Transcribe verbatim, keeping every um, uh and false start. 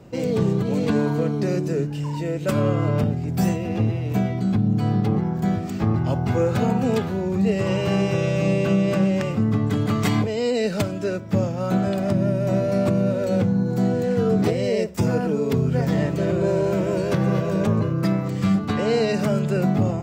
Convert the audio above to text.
උඩට කියලා හිතේ අප හමු වූයේ මේ හඳ පාන මේ තරු රැන මේ හඳ පාන